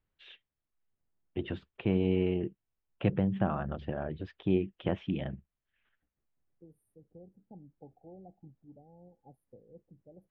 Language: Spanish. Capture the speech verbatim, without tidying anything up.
Ellos qué, qué pensaban, o sea, ellos qué, qué hacían. Pues sé que dentro como un poco de la cultura azteca y todas las